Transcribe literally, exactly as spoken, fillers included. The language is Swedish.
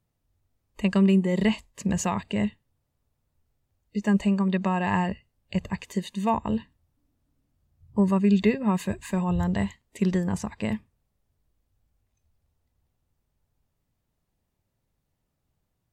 Tänk om det inte är rätt med saker. Utan tänk om det bara är ett aktivt val. Och vad vill du ha för förhållande till dina saker?